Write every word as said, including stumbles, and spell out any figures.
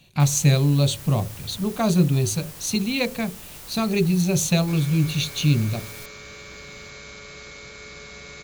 as células próprias. No caso da doença celíaca, são agredidas as células do intestino, da